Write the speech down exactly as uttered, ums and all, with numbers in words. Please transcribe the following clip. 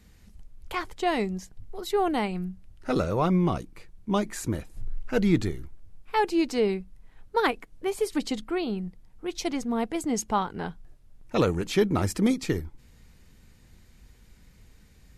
Kath Jones, what's your name? Hello, I'm Mike. Mike Smith. How do you do? How do you do? Mike, this is Richard Green. Richard is my business partner. Hello, Richard. Nice to meet you.